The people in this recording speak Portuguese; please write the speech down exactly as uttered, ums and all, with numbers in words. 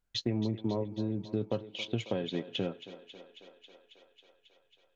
Isto tem muito mal de- da parte dos teus pais, digo já.